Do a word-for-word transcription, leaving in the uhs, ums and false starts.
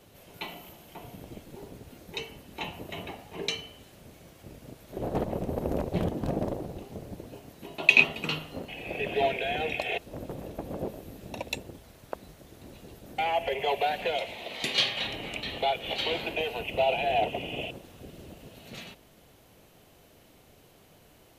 Keep going down. Stop and go back up. About split the difference, about half.